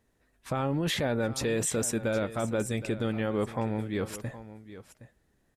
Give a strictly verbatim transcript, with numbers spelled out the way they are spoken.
فراموش کردم چه احساسی داره قبل از اینکه دنیا به پامون بیفته.